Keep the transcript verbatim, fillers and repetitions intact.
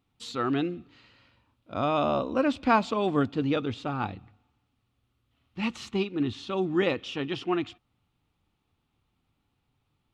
sermon, uh, let us pass over to the other side. That statement is so rich. I just want to explain.